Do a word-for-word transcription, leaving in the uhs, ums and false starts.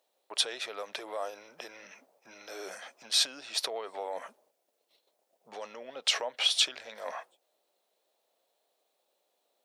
reportage, eller om det var en, en, en, øh, en sidehistorie, hvor, hvor nogle af Trumps tilhængere